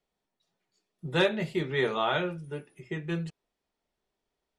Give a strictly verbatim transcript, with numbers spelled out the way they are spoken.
Then he realized that he had been